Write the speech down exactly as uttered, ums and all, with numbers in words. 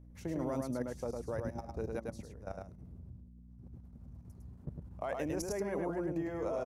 actually going to run some exercises right now to demonstrate that. All right, in this segment, we're going to do uh,